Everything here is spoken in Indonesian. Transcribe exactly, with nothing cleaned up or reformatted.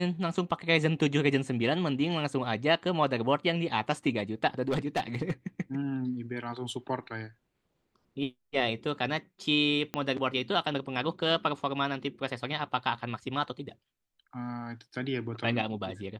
langsung pakai Ryzen tujuh, Ryzen sembilan, mending langsung aja ke motherboard yang di atas tiga juta atau dua juta gitu. Hmm, biar langsung support lah ya. Iya, itu karena chip motherboardnya itu akan berpengaruh ke performa nanti prosesornya apakah akan maksimal atau tidak. Uh, itu tadi ya buat supaya nggak mubazir.